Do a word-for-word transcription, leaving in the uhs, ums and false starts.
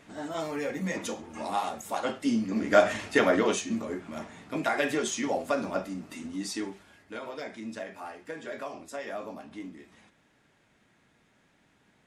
啊！我哋有啲咩做？哇！發咗癲咁而家，即係為咗個選舉係咪？咁大家知道鼠王芬同阿田田二少兩個都係建制派，跟住喺九龍西又有一個民建聯。